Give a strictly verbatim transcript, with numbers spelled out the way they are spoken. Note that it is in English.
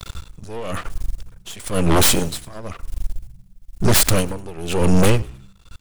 There, she found Lucian's father, this time under his own name.